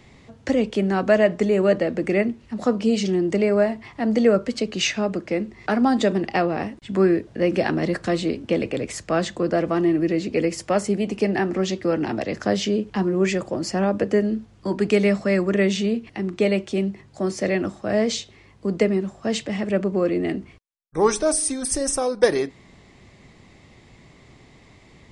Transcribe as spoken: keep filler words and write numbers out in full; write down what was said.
بركي نابرة دليوة دا بقرن أم خب جيجلن دليوة أم دليوة بيتشكي شابكن أرمان جا من أوا جبوي دنجا أمريكا جي جالي جالك سباش قو داروانين ويرجي جالك سباس يفيدي كن أم روجك ورن أمريكا جي أم الوجه قنصرة بدن وبجالي خوي ورجي أم جالكين قنصرين خوش ودمين خوش بهبرة ببورينن روجدا سی و سه سال برید